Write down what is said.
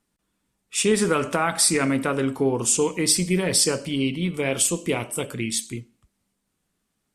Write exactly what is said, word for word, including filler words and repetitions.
Scese dal taxi a metà del corso e si diresse a piedi verso piazza Crispi.